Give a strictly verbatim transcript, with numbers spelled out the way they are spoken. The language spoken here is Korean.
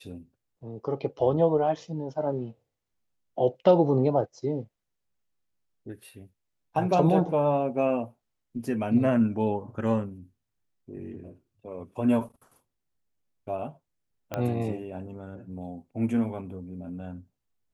그치. 음, 그렇게 번역을 할 수 있는 사람이 없다고 보는 게 맞지. 그렇지. 아, 한강 전문, 작가가 이제 음, 만난 뭐 그런 그, 저 음, 번역가라든지 아니면 뭐 봉준호 감독이 만난